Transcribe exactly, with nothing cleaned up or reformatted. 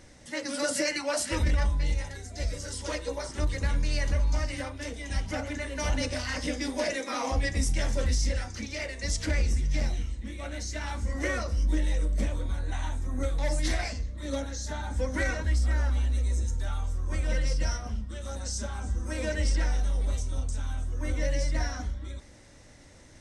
Niggas was hating what's looking at me, and these niggas is waking what's looking at me, and the money I'm making, I'm dropping it on, nigga. I can be waiting, my homie be scared for the shit I'm creating. It's crazy, yeah. We gonna shine for real. We let it pay with my life for real. Oh yeah. We gonna shine for real. My niggas is down for real. We gonna shine. We gonna shine for real. We gonna shine. Don't waste no time for real. We gonna shine.